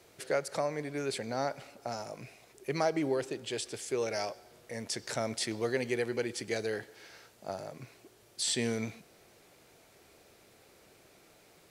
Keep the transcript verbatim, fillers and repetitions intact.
if God's calling me to do this or not, um, it might be worth it just to fill it out and to come to, we're going to get everybody together um, soon